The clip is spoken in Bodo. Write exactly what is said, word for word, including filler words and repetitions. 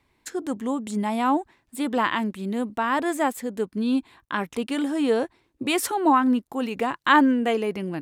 सोदोबल' बिनायाव जेब्ला आं बिनो बा रोजा सोदोबनि आर्टिकेल होयो, बे समाव आंनि कलिगआ आन्दायलायदोंमोन।